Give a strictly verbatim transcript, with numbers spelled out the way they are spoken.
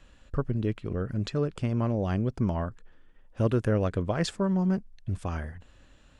perpendicular until it came on a line with the mark, held it there like a vise for a moment, and fired.